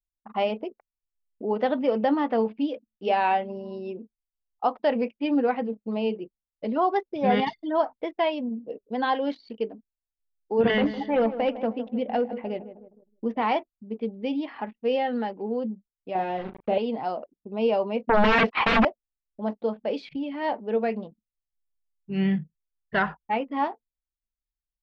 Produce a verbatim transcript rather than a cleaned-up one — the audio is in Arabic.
في حياتك، وتاخدي قدامها توفيق يعني اكتر بكتير من الواحد في المية دي، اللي هو بس يعني عارف ماشي. اللي هو تسعي ب- من على الوش كده، وربنا ماشي. هيوفقك توفيق كبير قوي في الحاجات دي. وساعات بتبذلي حرفيا مجهود يعني تسعين او في المية او مية في المية في حاجة، وما تتوفقيش فيها بربع جنيه. امم. صح. ساعتها